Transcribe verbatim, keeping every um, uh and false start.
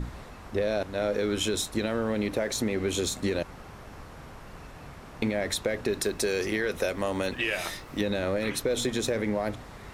Yeah, no, it was just, you know, I remember when you texted me, it was just, you know, I expected to, to hear at that moment. Yeah. You know, and especially just having watched